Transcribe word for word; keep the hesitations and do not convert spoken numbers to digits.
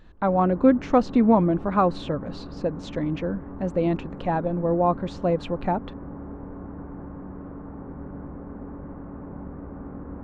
"I want a good, trusty woman for house service," said the stranger, as they entered the cabin where Walker's slaves were kept.